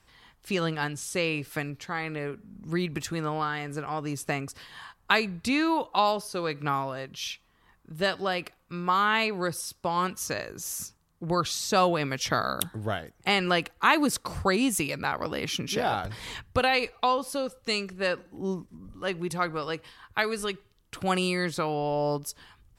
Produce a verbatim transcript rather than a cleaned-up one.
feeling unsafe and trying to read between the lines and all these things. I do also acknowledge that, like, my responses were so immature. Right. And, like, I was crazy in that relationship. Yeah. But I also think that, like we talked about, like, I was, like, twenty years old.